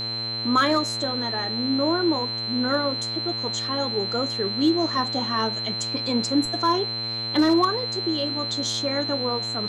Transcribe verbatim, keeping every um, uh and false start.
milestone that a normal neurotypical child will go through, we will have to have t- intensified. And I wanted to be able to share the world from